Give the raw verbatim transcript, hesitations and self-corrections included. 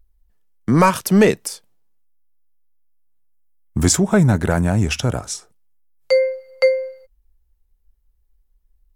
Macht mit. Wysłuchaj nagrania jeszcze raz.